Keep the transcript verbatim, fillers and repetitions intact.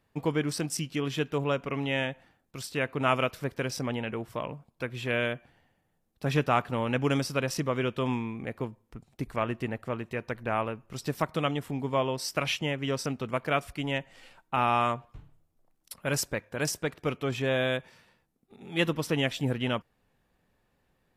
covidu jsem cítil, že tohle je pro mě prostě jako návrat, ve které jsem ani nedoufal. Takže, takže tak, no, nebudeme se tady asi bavit o tom, jako ty kvality, nekvality a tak dále. Prostě fakt to na mě fungovalo strašně, viděl jsem to dvakrát v kině a respekt, respekt, protože je to poslední akční hrdina.